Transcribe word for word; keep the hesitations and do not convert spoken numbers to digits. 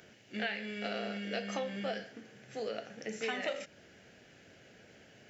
like uh the comfort food ah as in like